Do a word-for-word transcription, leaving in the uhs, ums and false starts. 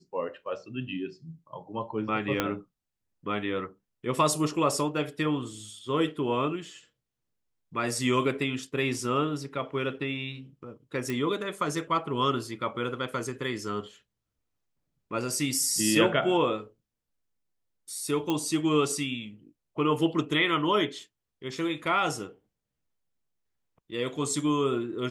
esporte quase todo dia, assim. Alguma coisa tá fazendo. Maneiro, maneiro. Eu faço musculação, deve ter uns oito anos, mas yoga tem uns três anos e capoeira tem... Quer dizer, yoga deve fazer quatro anos e capoeira vai fazer três anos. Mas assim, se E eu, a... pô, se eu consigo, assim, quando eu vou pro treino à noite, eu chego em casa e aí eu consigo, eu